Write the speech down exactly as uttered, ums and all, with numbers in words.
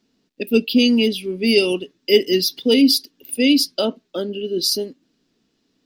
If a king is revealed, it is placed face up under the center.